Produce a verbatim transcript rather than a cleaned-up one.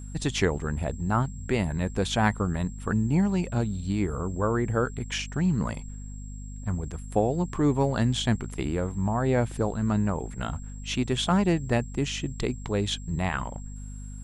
The two children had not been at the sacrament for nearly a year worried her extremely, and with the full approval and sympathy of Marya Philimonovna, she decided that this should take place now.